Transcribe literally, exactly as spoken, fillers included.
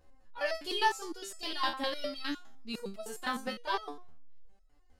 Ahora aquí el asunto es que la academia dijo, pues estás vetado.